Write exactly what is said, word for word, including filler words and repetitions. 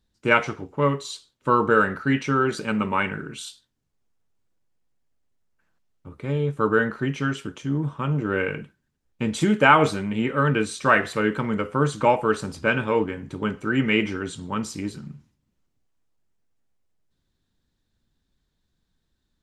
Theatrical quotes, fur-bearing creatures, and the miners. Okay, fur-bearing creatures for two hundred. In two thousand, he earned his stripes by becoming the first golfer since Ben Hogan to win three majors in one season.